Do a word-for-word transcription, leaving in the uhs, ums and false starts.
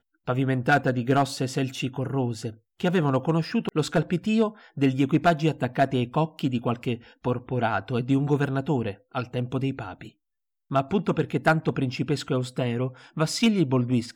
pavimentata di grosse selci corrose, che avevano conosciuto lo scalpitio degli equipaggi attaccati ai cocchi di qualche porporato e di un governatore al tempo dei papi. Ma appunto perché tanto principesco e austero, Vassilij Bol'd'Huiskij